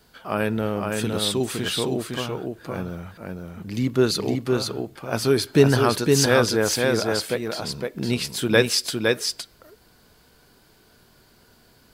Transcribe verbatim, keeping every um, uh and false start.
eine, eine philosophische, philosophische Oper, eine, eine Liebesoper. Liebesoper. Also es beinhaltet also sehr, sehr, sehr, sehr viele Aspekte. Nicht zuletzt, nicht zuletzt